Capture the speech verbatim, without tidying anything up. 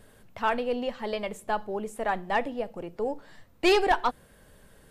ಠಾಣೆಯಲ್ಲಿ ಹಲ್ಲೆ ನಡೆಸಿದ ಪೊಲೀಸರ ನಡೆಯ ಕುರಿತು ತೀವ್ರ